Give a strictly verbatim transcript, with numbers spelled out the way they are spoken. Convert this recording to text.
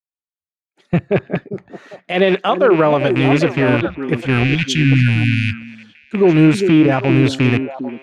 And in other relevant news, if you're if you're watching uh, Google News feed, Apple News feed,